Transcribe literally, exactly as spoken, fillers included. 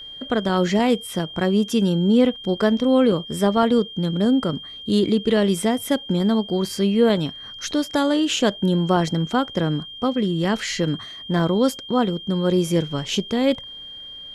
Продолжается проведение мер по контролю за валютным рынком и либерализация обменного курса юаня, что стало еще одним важным фактором, повлиявшим на рост валютного резерва, считает